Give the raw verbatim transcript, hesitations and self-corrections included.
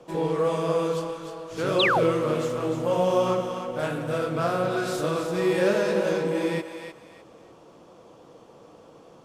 For us, shelter us from harm and the malice of the enemy.